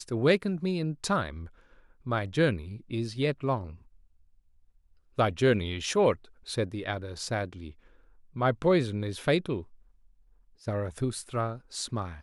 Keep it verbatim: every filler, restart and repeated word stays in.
awakened me in time. My journey is yet long." "Thy journey is short," said the adder sadly. "My poison is fatal." Zarathustra smiled.